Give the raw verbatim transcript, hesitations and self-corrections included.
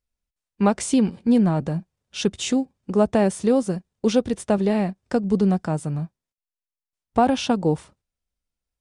«Максим, не надо», – шепчу, глотая слезы, уже представляя, как буду наказана. Пара шагов.